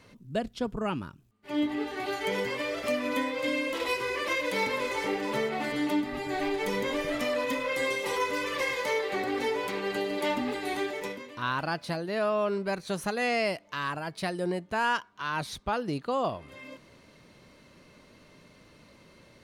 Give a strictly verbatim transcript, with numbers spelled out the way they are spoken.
Bertso programa. Arratsaldeon bertsozale, arratsaldeon eta aspaldiko.